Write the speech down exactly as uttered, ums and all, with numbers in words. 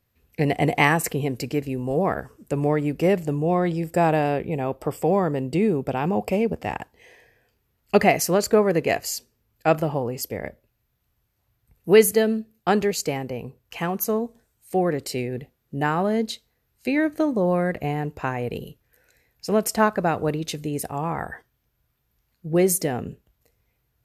and, and asking him to give you more. The more you give, the more you've got to, you know, perform and do, but I'm okay with that. Okay, so let's go over the gifts of the Holy Spirit. Wisdom, understanding, counsel, fortitude, knowledge, fear of the Lord, and piety. So let's talk about what each of these are. Wisdom.